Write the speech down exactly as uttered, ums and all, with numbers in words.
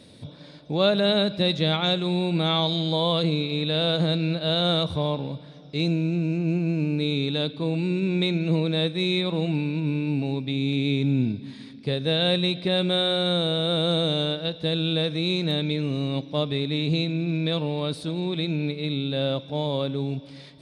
ولا تجعلوا مع الله إلها آخر إني لكم منه نذير مبين كذلك ما أتى الذين من قبلهم من رسول إلا قالوا